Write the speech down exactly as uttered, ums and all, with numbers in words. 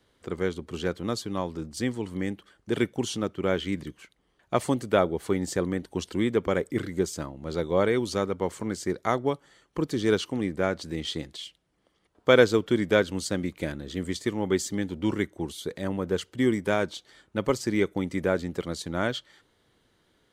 através do Projeto Nacional de Desenvolvimento de Recursos Naturais Hídricos. A fonte de água foi inicialmente construída para irrigação, mas agora é usada para fornecer água e proteger as comunidades de enchentes. Para as autoridades moçambicanas, investir no abastecimento do recurso é uma das prioridades na parceria com entidades internacionais